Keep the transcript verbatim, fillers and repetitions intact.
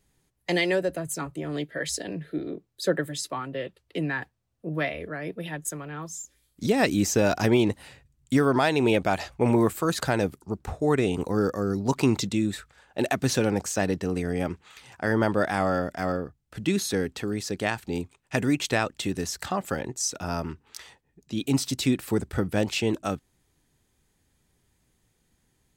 And I know that that's not the only person who sort of responded in that way, right? We had someone else. Yeah, Isa. I mean, you're reminding me about when we were first kind of reporting or, or looking to do an episode on Excited Delirium. I remember our our producer, Teresa Gaffney, had reached out to this conference, um, the Institute for the Prevention of